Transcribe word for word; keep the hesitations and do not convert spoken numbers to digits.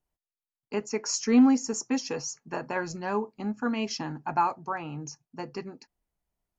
It's extremely suspicious that there's no information about brains that didn't